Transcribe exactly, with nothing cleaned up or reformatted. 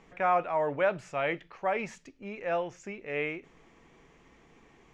Check out our website, Christ E L C A